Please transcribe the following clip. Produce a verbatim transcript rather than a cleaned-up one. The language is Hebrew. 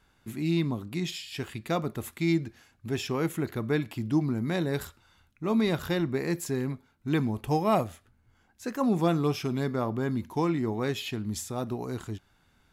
טבעי מרגיש שחיכה בתפקיד ושואף לקבל קידום למלך, לא מייחל בעצם למות הוריו. זה כמובן לא שונה בהרבה מכל יורש של משרד רואי חשבון.